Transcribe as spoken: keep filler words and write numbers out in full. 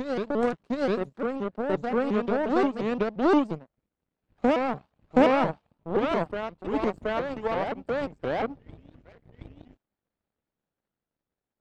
kid, poor kid, the brain, the brain, and the brain end up losing it. Huh, huh, we can stop, we can stop two awesome things, Dad.